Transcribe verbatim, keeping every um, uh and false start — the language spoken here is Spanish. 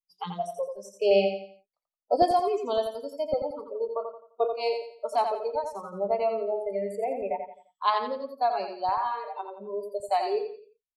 a las cosas que, o sea, eso mismo, las cosas que te gustan, porque, porque o sea, ¿por qué razón? A mí me daría vergüenza yo decir, ay, mira, a mí me gusta bailar, a mí me gusta salir,